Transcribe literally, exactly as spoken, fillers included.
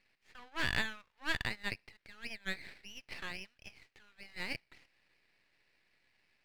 So what I what I like to do in my free time is to relax